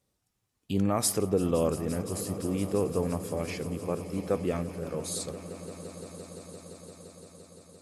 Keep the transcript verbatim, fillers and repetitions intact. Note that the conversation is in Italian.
Il nastro dell'ordine è costituito da una fascia bipartita bianca e rossa.